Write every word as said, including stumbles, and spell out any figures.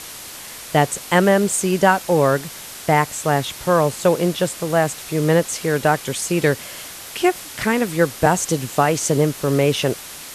That's mmc.org backslash pearl. So in just the last few minutes here, Doctor Cedar, give kind of your best advice and information